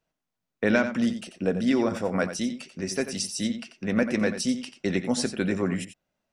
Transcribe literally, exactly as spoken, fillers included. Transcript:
Elle implique la bioinformatique, les statistiques, les mathématiques et les concepts d'évolution.